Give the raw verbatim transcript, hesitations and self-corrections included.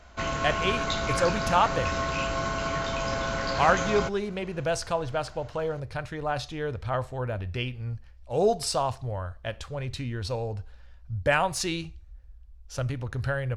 At eight, it's Obi Toppin. Arguably, maybe the best college basketball player in the country last year, the power forward out of Dayton. Old sophomore at twenty-two years old. Bouncy. Some people comparing to